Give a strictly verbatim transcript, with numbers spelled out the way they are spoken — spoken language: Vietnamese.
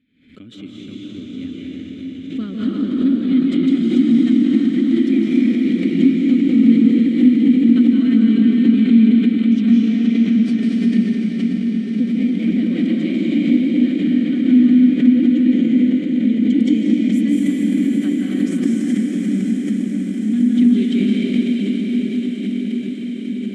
có sự sống thường nhật. Vào tháng một năm một nghìn chín trăm chín mươi lăm,